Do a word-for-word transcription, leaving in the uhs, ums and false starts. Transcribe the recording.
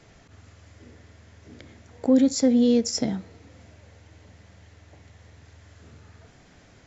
курица в яйце